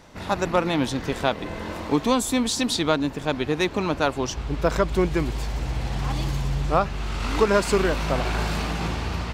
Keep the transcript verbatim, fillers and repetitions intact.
هذا برنامج انتخابي وتونس وين باش تمشي بعد الانتخابات هذا كل ما تعرفوش. انتخبت وندمت. ها؟ كلها سرية طلع.